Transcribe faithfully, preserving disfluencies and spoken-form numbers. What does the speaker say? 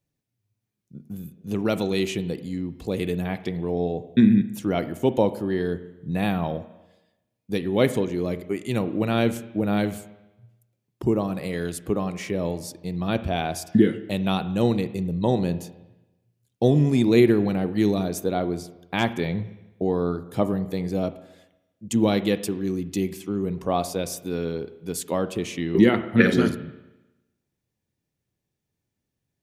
the revelation that you played an acting role mm-hmm. throughout your football career now that your wife told you, like, you know, when I've, when I've put on airs, put on shells in my past yeah. and not known it in the moment, only later when I realized that I was acting or covering things up, do I get to really dig through and process the, the scar tissue. Yeah. one hundred percent.